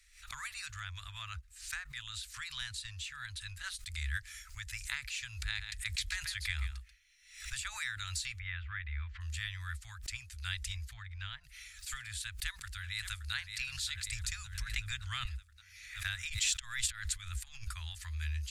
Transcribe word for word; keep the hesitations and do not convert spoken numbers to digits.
A radio drama about a fabulous freelance insurance investigator with the action-packed expense account. The show aired on C B S Radio from January fourteenth of nineteen forty-nine through to September thirtieth of nineteen sixty-two. Pretty good run. Uh, each story starts with a phone call from an